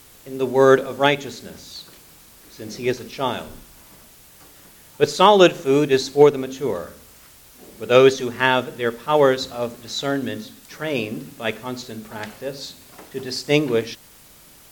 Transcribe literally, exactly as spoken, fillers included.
in the word of righteousness, since he is a child. But solid food is for the mature, for those who have their powers of discernment trained by constant practice to distinguish